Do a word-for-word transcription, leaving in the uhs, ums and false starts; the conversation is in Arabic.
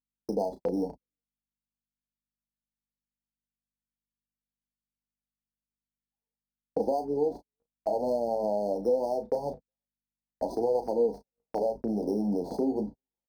كده على السريع. فصاحبي بص، أنا جاي معايا الدهب عشان أنا خلاص طلعت من من الشغل